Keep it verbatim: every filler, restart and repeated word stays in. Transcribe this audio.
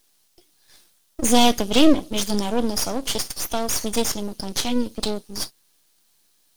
За это время международное сообщество стало свидетелем окончания периода